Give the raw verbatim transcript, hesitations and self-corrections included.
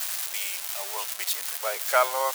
di uh, World Beach itu. Baik, kalau